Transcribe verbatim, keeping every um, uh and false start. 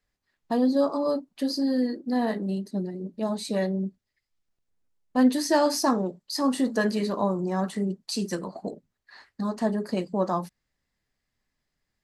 他就说哦，就是那你可能要先，反正就是要上上去登记说哦，你要去寄这个货，然后他就可以货到